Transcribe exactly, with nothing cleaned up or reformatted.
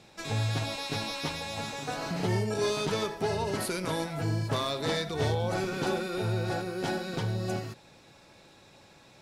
Mourre de peau, ce nom vous paraît drôle.